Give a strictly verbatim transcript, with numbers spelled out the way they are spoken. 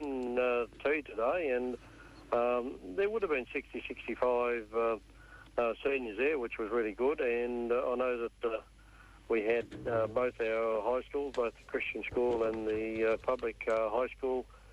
uh, tea today, and um, there would have been sixty, sixty-five uh, uh, seniors there, which was really good. And uh, I know that uh, we had uh, both our high schools, both the Christian school and the uh, public uh, high school,